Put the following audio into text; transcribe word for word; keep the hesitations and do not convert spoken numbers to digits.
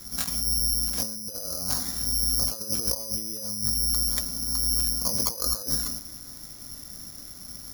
and uh, I thought I'd do all the um, all the core card.